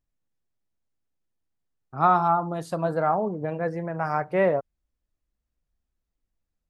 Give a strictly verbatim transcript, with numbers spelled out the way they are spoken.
हाँ हाँ, मैं समझ रहा हूँ, गंगा जी में नहा के।